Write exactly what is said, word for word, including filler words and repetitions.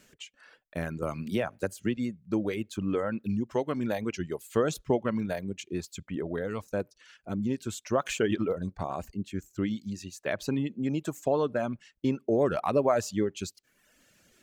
And um, yeah, that's really the way to learn a new programming language, or your first programming language, is to be aware of that. Um, you need to structure your learning path into three easy steps, and you, you need to follow them in order. Otherwise, you're just